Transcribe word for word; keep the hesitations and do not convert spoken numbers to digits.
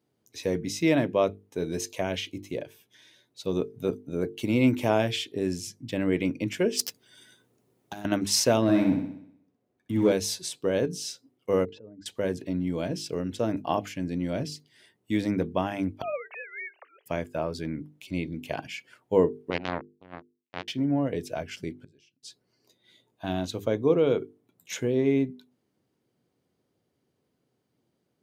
C I B C, and I bought uh, this cash E T F. So the, the, the Canadian cash is generating interest, and I'm selling U S spreads, or I'm selling spreads in U S, or I'm selling options in U S using the buying power five thousand Canadian cash. Or right now, cash anymore, it's actually positions. Uh, so if I go to trade,